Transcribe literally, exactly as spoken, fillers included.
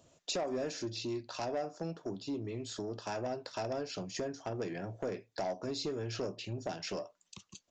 教员时期，台湾风土及民俗台湾台湾省宣传委员会岛根新闻社平反社。